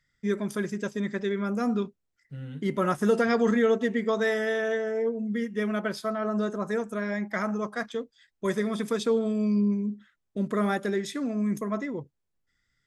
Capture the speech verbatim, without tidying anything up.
vídeo con felicitaciones que te voy mandando. Mm. Y por no hacerlo tan aburrido, lo típico de, un, de una persona hablando detrás de otra, encajando los cachos, pues hice como si fuese un, un programa de televisión, un informativo.